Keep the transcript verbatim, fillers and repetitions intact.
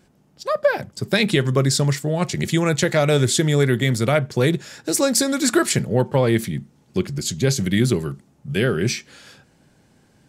It's not bad. So thank you everybody so much for watching. If you want to check out other simulator games that I've played, there's links in the description. Or probably if you look at the suggested videos over there-ish.